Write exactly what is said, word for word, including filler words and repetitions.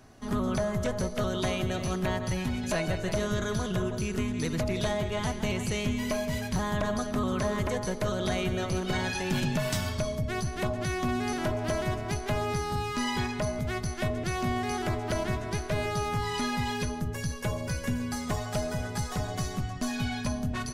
घोड़ा जत को लाइन होनाते संगत जोर मुलूटी रे बेबस्टी लगाते से हाड़म घोड़ा जत को लाइन होनाते